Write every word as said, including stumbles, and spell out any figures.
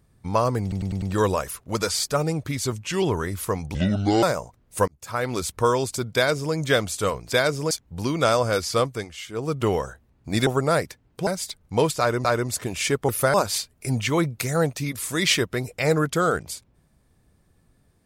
Mom in your life with a stunning piece of jewelry from Blue Nile. From timeless pearls to dazzling gemstones, Dazzling Blue Nile has something she'll adore. Need it overnight? Plus, most item, items can ship or fast. Plus, enjoy guaranteed free shipping and returns.